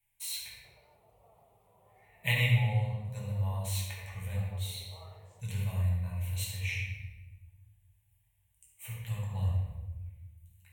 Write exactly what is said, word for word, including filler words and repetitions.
any more than the mask prevents the divine manifestation. Footnote one.